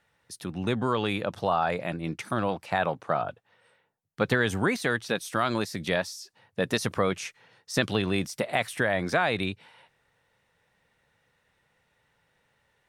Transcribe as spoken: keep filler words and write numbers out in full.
is to liberally apply an internal cattle prod. But there is research that strongly suggests that this approach simply leads to extra anxiety.